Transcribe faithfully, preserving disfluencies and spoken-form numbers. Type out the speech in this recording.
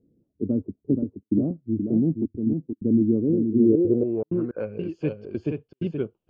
Et ben c'est très facile là, justement, pour d'améliorer et cette type